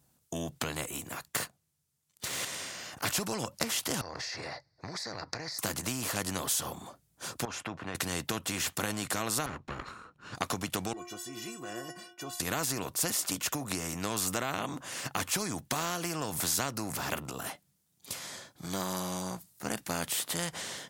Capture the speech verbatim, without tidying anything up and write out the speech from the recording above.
úplne inak. A čo bolo ešte horšie, musela prestať dýchať nosom. Postupne k nej totiž prenikal zápach. Ako by to bolo čosi živé, čo si razilo cestičku k jej nozdrám a čo ju pálilo vzadu v hrdle. No, prepáčte,